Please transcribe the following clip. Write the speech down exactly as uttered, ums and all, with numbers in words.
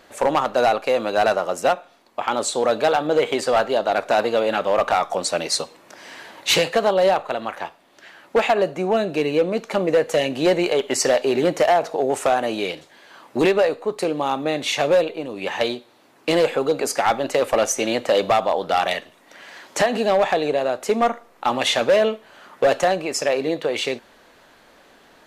furmaha dagaalka ee magaalada Gaza waxaana suuragal ah madaxiisa hadii aad aragto adiga inaad hore ka aqoonsanayso sheekada la yaab kale marka waxa la diiwaan galiyay mid kamid ah taangiyadii ay Israa'iiliyiinta aadka ugu faanayeen waliba ay ku tilmaameen Shabeel inuu yahay inay xoogag iska cabinta ee Falastiiniyiinta ay baaba u daareen taangigan waxa la yiraahdaa Timar ama Shabeel waa taangi Israa'iiliyiintu ay sheeg